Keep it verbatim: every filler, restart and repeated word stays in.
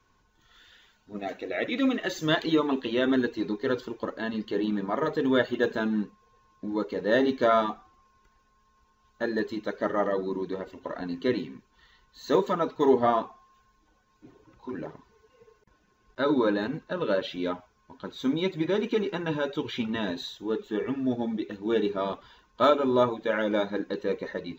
هناك العديد من أسماء يوم القيامة التي ذكرت في القرآن الكريم مرة واحدة، وكذلك التي تكرر ورودها في القرآن الكريم. سوف نذكرها كلها. أولا الغاشية، وقد سميت بذلك لأنها تغشي الناس وتعمهم بأهوالها. قال الله تعالى: هل أتاك حديث